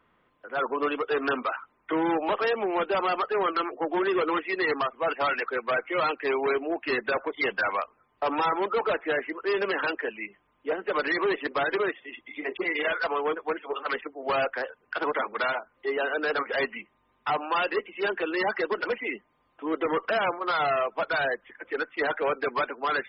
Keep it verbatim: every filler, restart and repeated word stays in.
da gwamnoni matsayin memba. To matsayin mu ma dama matsayin wannan gwamnoni wannan shi ne masu ba da shawara ne kai ba cewa an kai wai mu ke da kuɗi yadda ba. Amma mun ɗauka cewa shi matsayin na mai hankali ya san ba da bane shi ba da bane shi ya ce ya rama wani wani shugaban sama shigowa kasa kwata guda ya ana da mashi I D. Amma da yake shi hankali haka ya gwada mashi to da mu tsaya muna faɗa cikace na ce haka wadda ba ta kuma da